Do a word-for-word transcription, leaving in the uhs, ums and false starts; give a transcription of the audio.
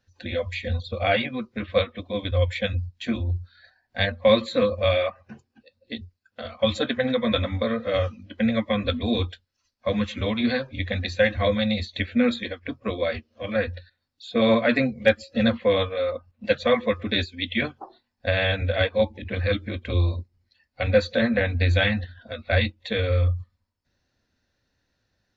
three options. So I would prefer to go with option two, and also uh, it uh, also depending upon the number, uh, depending upon the load, how much load you have, you can decide how many stiffeners you have to provide. All right. So I think that's enough for uh, that's all for today's video, and I hope it will help you to understand and design a right uh,